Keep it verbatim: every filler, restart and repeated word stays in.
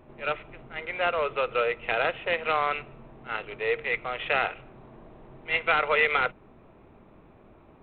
گرافیک سنگین در آزادراه کرج تهران، محدوده پیکان شهر. محورهای مد